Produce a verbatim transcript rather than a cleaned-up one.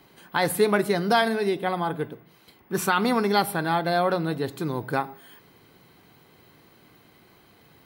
ആ എസ് എയും പഠിച്ച് എന്തായാലും നിങ്ങൾ ജയിക്കാനുള്ള മാർക്ക് കിട്ടും. പിന്നെ സമയമുണ്ടെങ്കിൽ ആ സനാഡയോടെ ഒന്ന് ജസ്റ്റ് നോക്കുക.